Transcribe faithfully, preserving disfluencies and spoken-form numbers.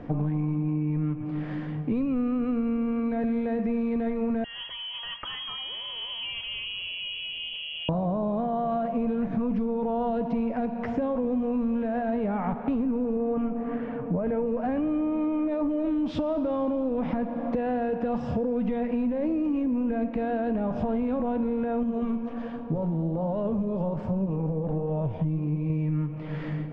إن الذين ينادون الحجرات أكثرهم لا يعقلون ولو أنهم صبروا حتى تخرج إليهم لكان خيرا لهم والله غفور رحيم.